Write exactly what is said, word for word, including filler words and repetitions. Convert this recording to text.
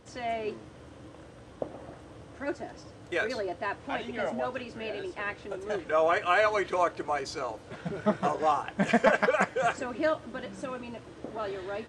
say protest. Yes. Really, at that point, because nobody's made any action move. No, I, I only talk to myself a lot. So he'll, but it, so I mean, well, you're right.